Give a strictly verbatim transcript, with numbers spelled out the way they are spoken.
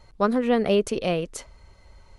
one hundred eighty-eight